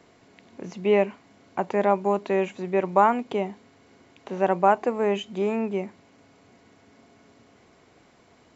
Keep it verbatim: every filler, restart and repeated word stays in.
сбер а ты работаешь в сбербанке ты зарабатываешь деньги